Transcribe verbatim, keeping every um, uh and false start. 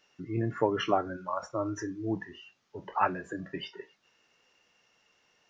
Die Ihnen vorgeschlagenen Maßnahmen sind mutig, und alle sind wichtig.